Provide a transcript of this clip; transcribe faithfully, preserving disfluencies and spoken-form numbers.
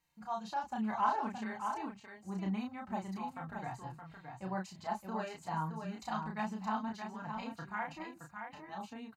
Call the shots on your auto insurance, auto insurance with the Name Your Price tool from Progressive. It works just the way it sounds. You tell Progressive how much you want to pay for car insurance, and they'll show you